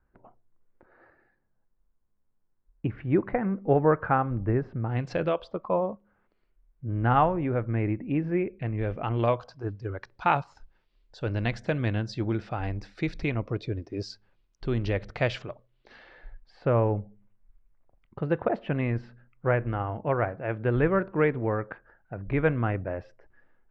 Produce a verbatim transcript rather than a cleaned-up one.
If you can overcome this mindset obstacle, now you have made it easy and you have unlocked the direct path. So in the next ten minutes, you will find fifteen opportunities to inject cash flow. So, because the question is right now, all right, I've delivered great work, I've given my best,